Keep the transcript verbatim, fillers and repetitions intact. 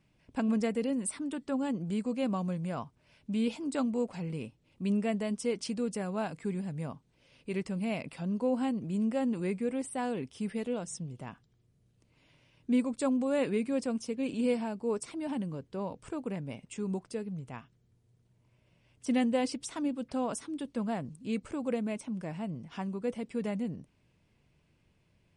방문자들은 삼 주 동안 미국에 머물며 미 행정부 관리, 민간단체 지도자와 교류하며 이를 통해 견고한 민간 외교를 쌓을 기회를 얻습니다. 미국 정부의 외교 정책을 이해하고 참여하는 것도 프로그램의 주 목적입니다. 지난달 십삼 일부터 삼 주 동안 이 프로그램에 참가한 한국의 대표단은